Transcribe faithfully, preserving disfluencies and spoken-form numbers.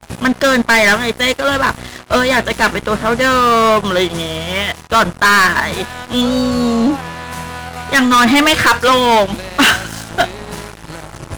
มันเกินไปแล้วไงเจ๊ก็เลยแบบเอออยากจะกลับไปตัวเท่าเดิมอะไรอย่างเงี้ยก่อนตายอืมอย่างน้อยให้ไม่ขับลง